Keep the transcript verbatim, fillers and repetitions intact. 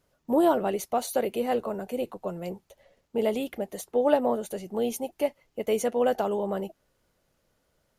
Mujal valis pastori kihelkonna kirikukonvent, mille liikmetest poole moodustasid mõisnikke ja teise poole taluomanikke.